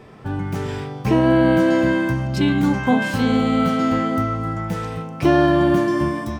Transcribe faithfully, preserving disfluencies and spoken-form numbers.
Que tu nous confies, que